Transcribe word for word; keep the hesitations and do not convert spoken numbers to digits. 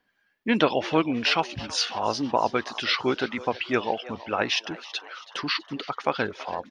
In den darauffolgenden Schaffensphasen bearbeitete Schröter die Papiere auch mit Bleistift, Tusch und Aquarellfarben.